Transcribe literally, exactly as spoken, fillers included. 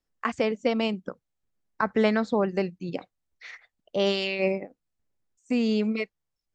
hacer cemento a pleno sol del día. Eh, sí,